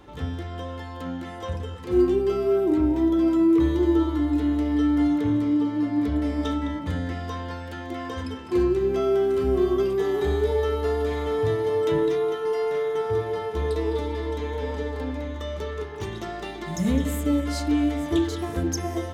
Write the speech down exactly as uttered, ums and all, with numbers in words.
This is she's enchanted.